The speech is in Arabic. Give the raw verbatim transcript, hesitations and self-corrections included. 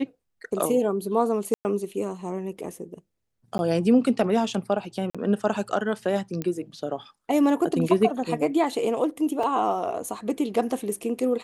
اه السيرمز، معظم السيرمز فيها هيالورونيك اسيد ده. اه يعني دي ممكن تعمليها عشان فرحك، يعني بما ان فرحك قرب فهي هتنجزك بصراحة، ايوه، ما انا كنت بفكر هتنجزك. في الحاجات دي، عشان انا قلت انت بقى صاحبتي الجامده في السكين كير